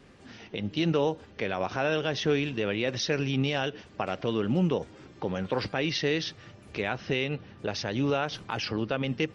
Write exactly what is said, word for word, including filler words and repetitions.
Entiendo que la bajada del gasoil debería de ser lineal para todo el mundo, como en otros países que hacen las ayudas absolutamente